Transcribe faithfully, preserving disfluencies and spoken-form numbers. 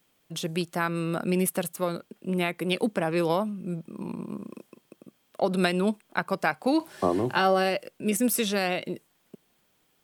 že by tam ministerstvo nejak neupravilo odmenu ako takú. Áno. Ale myslím si, že